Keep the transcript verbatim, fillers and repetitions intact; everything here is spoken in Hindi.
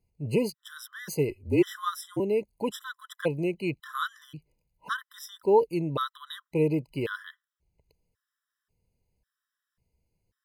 जिस जज्बे से देशवासियों ने कुछ न कुछ करने की ठान ली, हर किसी को इन बातों ने प्रेरित किया है।